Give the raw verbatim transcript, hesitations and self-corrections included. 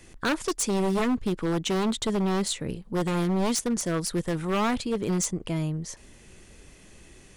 After tea, the young people adjourned to the nursery, where they amused themselves with a variety of innocent games.